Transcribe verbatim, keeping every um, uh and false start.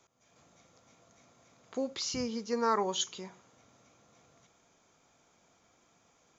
пупси единорожки